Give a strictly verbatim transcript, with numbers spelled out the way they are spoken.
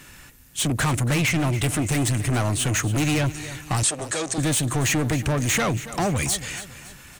some confirmation on different things that have come out on social media. Uh, so we'll go through this. Of course, you're a big part of the show, always.